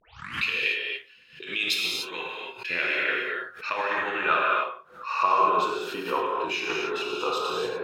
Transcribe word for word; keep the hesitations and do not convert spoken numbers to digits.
Okay, it means the world to have you here. How are you holding up? How does it feel to share this with us today?